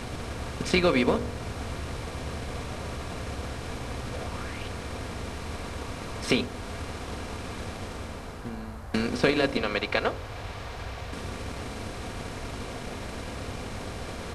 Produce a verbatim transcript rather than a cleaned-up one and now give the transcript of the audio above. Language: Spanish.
¿Sigo vivo? Sí. ¿Soy latinoamericano?